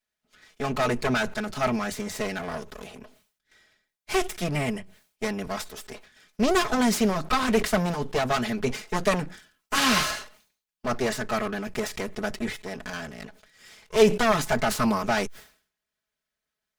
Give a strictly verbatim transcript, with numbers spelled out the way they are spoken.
jonka oli tömäyttänyt harmaisiin seinälautoihin. Hetkinen, Jenni vastusti. Minä olen sinua kahdeksan minuuttia vanhempi, joten... Ah! Matias ja Karolina keskeyttivät yhteen ääneen. Ei taas tätä samaa väittää.